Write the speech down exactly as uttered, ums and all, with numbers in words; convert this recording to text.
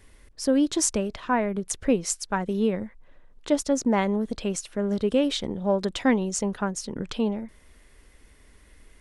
So each estate hired its priests by the year, just as men with a taste for litigation hold attorneys in constant retainer.